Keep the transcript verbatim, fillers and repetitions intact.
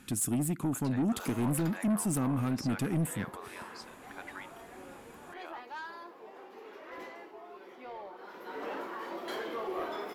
Das Risiko von Blutgerinnseln im Zusammenhang mit der Impfung.